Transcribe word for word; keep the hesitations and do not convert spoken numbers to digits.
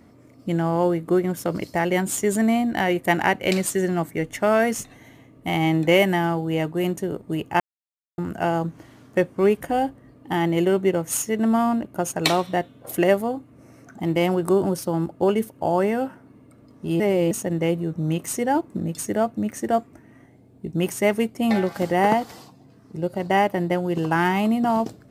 You know, we're going with some Italian seasoning. Uh, you can add any seasoning of your choice. And then uh, we are going to we add some um, paprika and a little bit of cinnamon because I love that flavor. And then we go with some olive oil. Yes, and then you mix it up, mix it up, mix it up. You mix everything. Look at that. Look at that, and then we line it up.